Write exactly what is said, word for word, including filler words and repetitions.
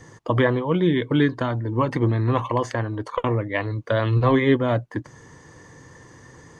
طب يعني قول لي قول لي انت دلوقتي، بما اننا خلاص يعني بنتخرج، يعني انت ناوي ايه بقى؟